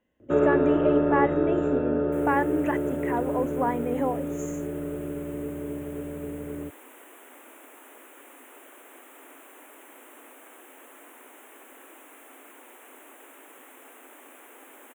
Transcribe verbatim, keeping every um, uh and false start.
Bydd ganddi ei barn ei hun, barn radical o flaen ei hoes.